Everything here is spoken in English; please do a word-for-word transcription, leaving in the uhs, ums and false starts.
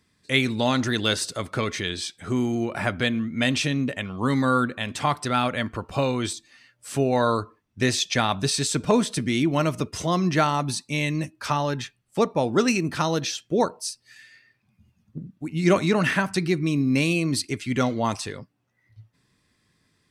a laundry list of coaches who have been mentioned and rumored and talked about and proposed for this job. This is supposed to be one of the plum jobs in college football, really in college sports. You don't, you don't have to give me names if you don't want to.